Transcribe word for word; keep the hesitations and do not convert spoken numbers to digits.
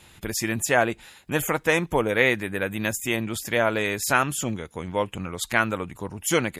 presidenziali. Nel frattempo l'erede della dinastia industriale Samsung, coinvolto nello scandalo di corruzione che